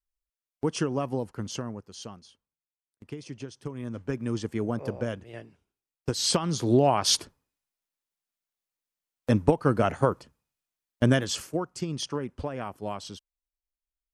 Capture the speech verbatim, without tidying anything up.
What's your level of concern with the Suns? In case you're just tuning in, the big news if you went oh, to bed. Man. The Suns lost, and Booker got hurt. And that is fourteen straight playoff losses.